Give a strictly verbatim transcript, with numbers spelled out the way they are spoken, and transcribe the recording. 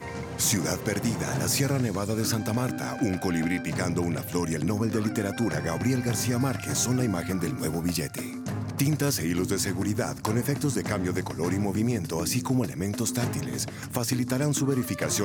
Ciudad Perdida, la Sierra Nevada de Santa Marta, un colibrí picando una flor y el Nobel de Literatura Gabriel García Márquez son la imagen del nuevo billete. Tintas e hilos de seguridad con efectos de cambio de color y movimiento, así como elementos táctiles, facilitarán su verificación